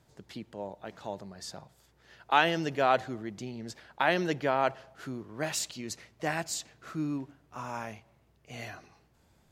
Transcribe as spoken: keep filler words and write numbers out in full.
the people I call to myself. I am the God who redeems. I am the God who rescues. That's who I am.